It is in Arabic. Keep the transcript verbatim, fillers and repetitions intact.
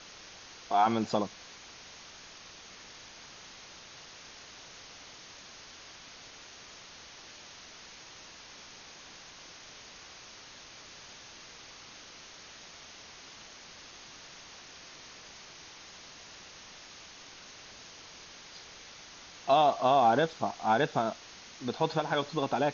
اعمل سلطه. اه اه عارفها عارفها. بتحط فيها الحاجه وتضغط عليها